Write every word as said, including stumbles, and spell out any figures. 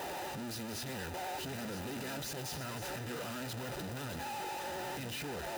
losing his hair. He had a big abscess mouth and her eyes wept blood. In short,